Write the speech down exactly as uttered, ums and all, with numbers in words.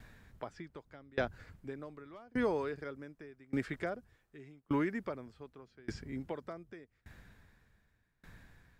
Pasitos cambia de nombre el barrio, es realmente dignificar, es incluir, y para nosotros es importante